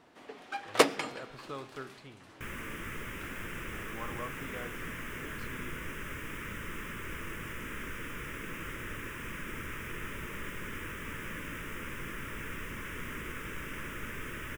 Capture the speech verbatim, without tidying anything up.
This is episode thirteen. I want to welcome you guys into